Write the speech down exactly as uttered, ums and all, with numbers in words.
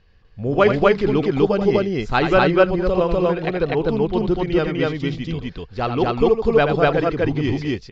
Mobile মোবাইলকে লোকে লক্ষ্য বানিয়ে সাইবার নিরাপত্তা লঙ্ঘনের একটা নতুন নতুন পদ্ধতি নিয়ে আমি আমি বেশ চিন্তিত, যা লক্ষ লক্ষ ব্যবহারকারীকে ভুগিয়েছে।